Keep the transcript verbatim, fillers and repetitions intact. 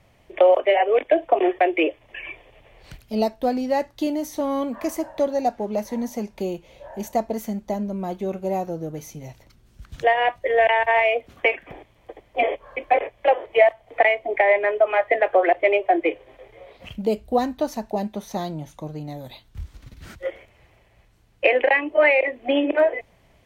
tanto de adultos como infantil. En la actualidad, ¿quiénes son, qué sector de la población es el que está presentando mayor grado de obesidad? La, la, este, la obesidad está desencadenando más en la población infantil. ¿De cuántos a cuántos años, coordinadora? El rango es niños